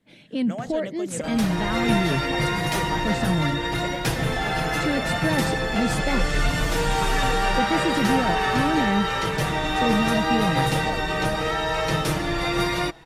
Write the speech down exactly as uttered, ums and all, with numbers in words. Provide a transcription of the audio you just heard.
importance and value for someone, to express respect. But this is a deal. Honor is not a feeling.